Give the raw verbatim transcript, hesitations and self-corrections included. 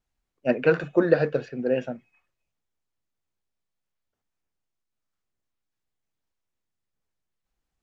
يعني اكلت في كل حته في اسكندريه سمك.